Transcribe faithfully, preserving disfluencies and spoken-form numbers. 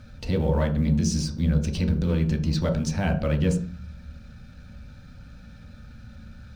table, right? I mean, this is, you know, the capability that these weapons had, but I guess